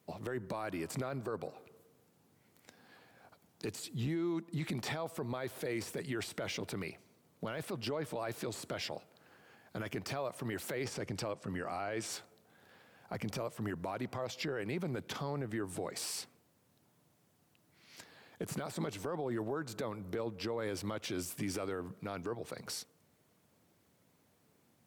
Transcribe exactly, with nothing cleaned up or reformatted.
very body. It's nonverbal. It's you, you can tell from my face that you're special to me. When I feel joyful, I feel special. And I can tell it from your face, I can tell it from your eyes, I can tell it from your body posture, and even the tone of your voice. It's not so much verbal, your words don't build joy as much as these other nonverbal things.